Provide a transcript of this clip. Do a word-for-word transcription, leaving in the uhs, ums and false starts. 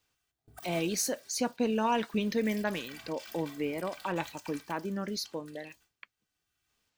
Hayes si appellò al quinto emendamento, ovvero alla facoltà di non rispondere.